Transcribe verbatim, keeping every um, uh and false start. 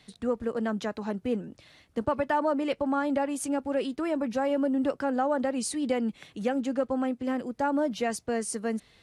dua puluh enam jatuhan pin. Tempat pertama milik pemain dari Singapura itu yang berjaya menundukkan lawan dari Sweden yang juga pemain pilihan utama Jasper Svensson.